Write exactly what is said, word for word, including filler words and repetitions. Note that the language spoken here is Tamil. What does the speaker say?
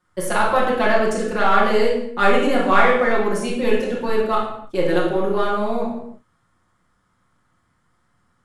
சாப்பாட்டு கடை வச்சிருக்கிற ஆளு அழுகின வாழைப்பழம் ஒரு சீப்பை எடுத்துட்டு போயிருக்கான். எதுல போடுவானோ?